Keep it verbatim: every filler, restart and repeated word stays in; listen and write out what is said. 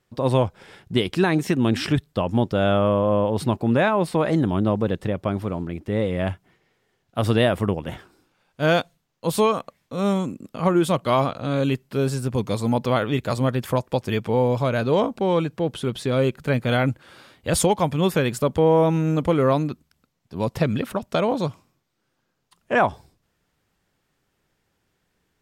Altså, det er ikke lenge siden man sluttet på en måte å, å snakke om det, og så ender man da bare tre poeng foran Blink. Det er, altså det er for dårlig. Eh, og så eh, har du snakket eh, litt i siste podcast om at det virket som vært litt flatt batteri på Hareide også, på, litt på oppsløpssiden i trenerkarrieren. Jeg så kampen mot Fredrikstad på, på lørdagen. Det var temmelig flatt der også, altså. Ja.